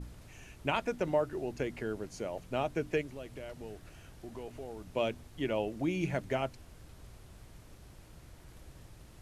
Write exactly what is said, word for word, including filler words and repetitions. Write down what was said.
Not that the market will take care of itself, not that things like that will, will go forward, but, you know, we have got